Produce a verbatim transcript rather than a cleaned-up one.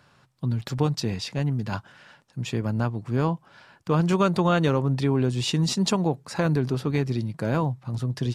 오늘 두 번째 시간입니다. 잠시 후에 만나보고요. 또 한 주간 동안 여러분들이 올려주신 신청곡 사연들도 소개해드리니까요. 방송 들으시면